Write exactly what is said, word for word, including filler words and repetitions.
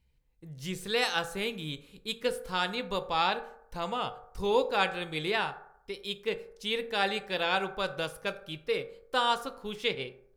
जिसलै असें गी इक स्थानी बपार थमां थोक आर्डर मिलेआ ते इक चिरकाली करार उप्पर दसखत कीते तां अस खुश हे।